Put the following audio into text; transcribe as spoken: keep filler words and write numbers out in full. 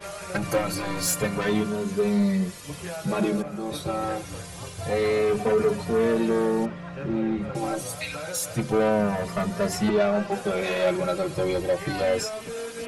Entonces tengo ahí unos de Mario Mendoza, eh, Pablo Coelho y más estilos tipo fantasía, un poco de algunas autobiografías.